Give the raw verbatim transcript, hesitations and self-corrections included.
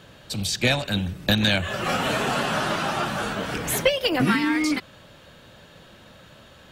some skeleton in there. Speaking of my arch